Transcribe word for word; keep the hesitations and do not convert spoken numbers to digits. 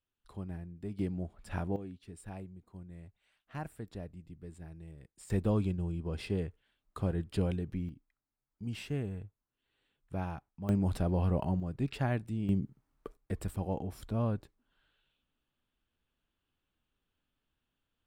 کننده محتوایی که سعی میکنه حرف جدیدی بزنه، صدای نوعی باشه، کار جالبی میشه و ما این محتواها رو آماده کردیم، اتفاقا افتاد.